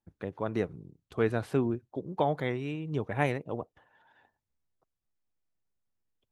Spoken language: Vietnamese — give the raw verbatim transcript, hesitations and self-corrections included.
cái quan điểm thuê gia sư ấy, cũng có cái nhiều cái hay đấy ông ạ.